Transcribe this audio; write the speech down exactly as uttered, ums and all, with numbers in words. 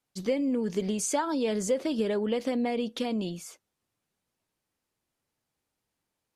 Ajḍan n udlis-a yerza tagrawla tamarikanit.